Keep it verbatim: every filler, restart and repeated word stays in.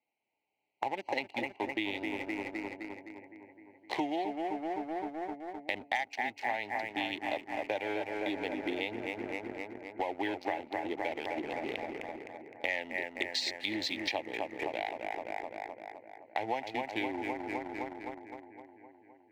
I want to thank you for being cool and actually trying to be a better human being while we're trying to be a better human being and excuse each other for that. I want you to